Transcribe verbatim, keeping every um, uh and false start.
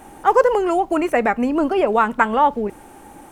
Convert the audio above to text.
เอาก็ถ้ามึงรู้ว่ากูนิสัยแบบนี้มึงก็อย่าวางตังค์ล่อกู